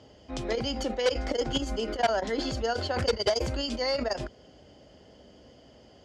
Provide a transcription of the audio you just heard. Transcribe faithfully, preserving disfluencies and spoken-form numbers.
Ready to bake cookies, Nutella, Hershey's milk chocolate, and ice cream dairy milk.